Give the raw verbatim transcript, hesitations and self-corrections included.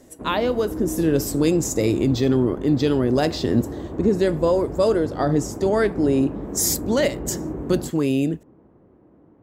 Iowa is considered a swing state in general in general elections because their vote, voters are historically split between